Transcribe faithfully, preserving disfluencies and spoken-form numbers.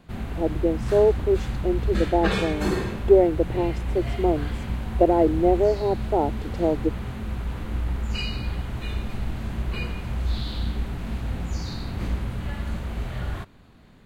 had been so pushed into the background during the past six months that I never had thought to tell the